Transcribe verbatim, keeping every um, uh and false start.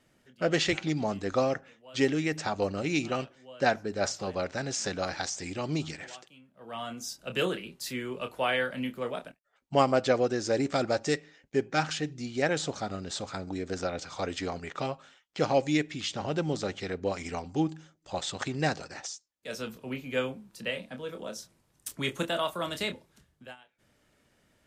و به شکلی ماندگار جلوی توانایی ایران در به دست آوردن سلاح هسته‌ای را می‌گرفت. محمد جواد ظریف البته به بخش دیگر سخنان سخنگوی وزارت خارجه آمریکا که حاوی پیشنهاد مذاکره با ایران بود پاسخی نداده است.